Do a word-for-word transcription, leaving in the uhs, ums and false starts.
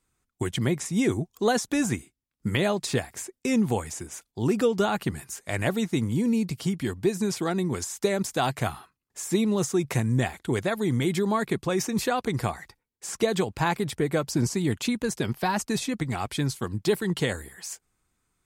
which makes you less busy. Mail checks, invoices, legal documents, and everything you need to keep your business running with Stamps dot com. Seamlessly connect with every major marketplace and shopping cart. Schedule package pickups and see your cheapest and fastest shipping options from different carriers.